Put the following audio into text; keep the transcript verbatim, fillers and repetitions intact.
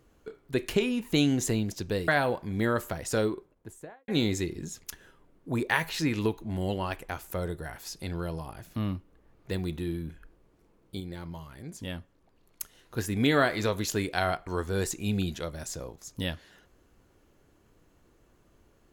The key thing seems to be our mirror face. So the sad news is we actually look more like our photographs in real life mm. than we do in our minds. Yeah. Because the mirror is obviously a reverse image of ourselves. Yeah.